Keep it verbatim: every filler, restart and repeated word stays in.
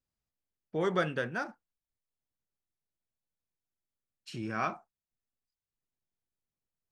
पोरबंदर ना। जी हाँ।